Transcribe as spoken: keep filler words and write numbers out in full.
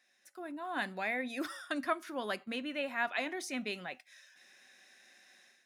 what's going on? Why are you uncomfortable? Like maybe they have, I understand being like